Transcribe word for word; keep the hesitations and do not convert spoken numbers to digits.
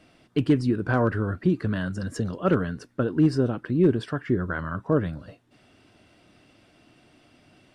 It gives you the power to repeat commands in a single utterance, but it leaves it up to you to structure your grammar accordingly.